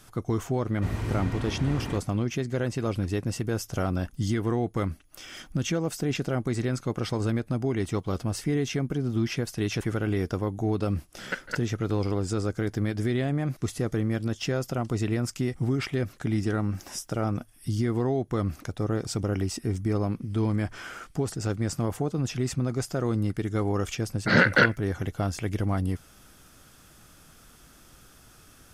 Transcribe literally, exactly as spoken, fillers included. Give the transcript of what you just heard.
В какой форме? Трамп уточнил, что основную часть гарантий должны взять на себя страны Европы. Начало встречи Трампа и Зеленского прошло в заметно более теплой атмосфере, чем предыдущая встреча в феврале этого года. Встреча продолжилась за закрытыми дверями. Спустя примерно час Трамп и Зеленский вышли к лидерам стран Европы, которые собрались в Белом доме. После совместного фото начались многосторонние переговоры. В частности, в Вашингтон приехали канцлер Германии